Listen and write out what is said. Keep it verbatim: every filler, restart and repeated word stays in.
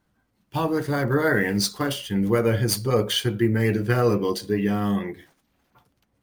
Public librarians questioned whether his books should be made available to the young.